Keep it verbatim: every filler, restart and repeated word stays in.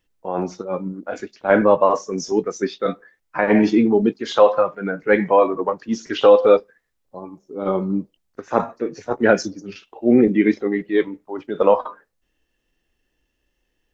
Und ähm, als ich klein war, war es dann so, dass ich dann heimlich irgendwo mitgeschaut habe, wenn er Dragon Ball oder One Piece geschaut hat. Und ähm, das hat, das hat mir halt so diesen Sprung in die Richtung gegeben, wo ich mir dann auch